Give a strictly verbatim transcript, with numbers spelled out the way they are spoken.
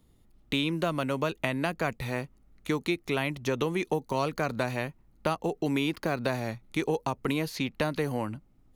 Team ਦਾ ਮਨੋਬਲ ਇੰਨਾ ਘੱਟ ਹੈ ਕਿਉਂਕਿ ਕਲਾਇੰਟ ਜਦੋਂ ਵੀ ਉਹ ਕਾਲ ਕਰਦਾ ਹੈ ਤਾਂ ਉਹ ਉਮੀਦ ਕਰਦਾ ਹੈ ਕਿ ਉਹ ਆਪਣੀਆਂ ਸੀਟਾਂ 'ਤੇ ਹੋਣ।